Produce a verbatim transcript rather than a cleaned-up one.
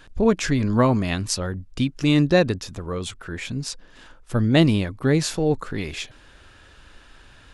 Poetry and romance are deeply indebted to the Rosicrucians for many a graceful creation.